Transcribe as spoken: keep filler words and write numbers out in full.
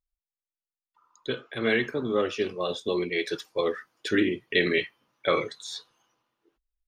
The American version was nominated for three Emmy Awards.